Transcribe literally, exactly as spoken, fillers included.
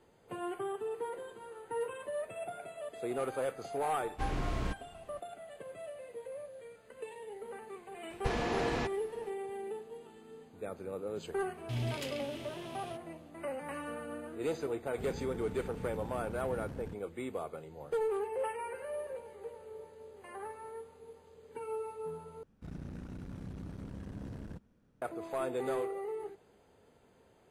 So you notice I have to slide. Down to the other string. It instantly kind of gets you into a different frame of mind. Now we're not thinking of bebop anymore. Have to find a note